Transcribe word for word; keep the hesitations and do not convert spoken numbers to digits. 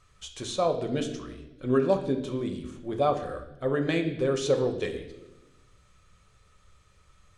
to solve the mystery, and reluctant to leave without her, I remained there several days.